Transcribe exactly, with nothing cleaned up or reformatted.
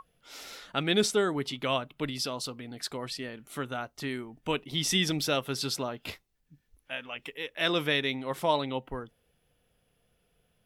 a minister, which he got, but he's also been excoriated for that too. But he sees himself as just like, uh, like elevating or falling upward.